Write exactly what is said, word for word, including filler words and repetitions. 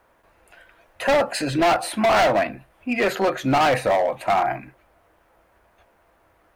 Tux is not smiling, he just looks nice all the time.